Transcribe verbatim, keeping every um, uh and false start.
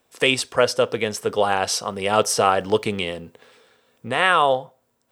face pressed up against the glass on the outside looking in. Now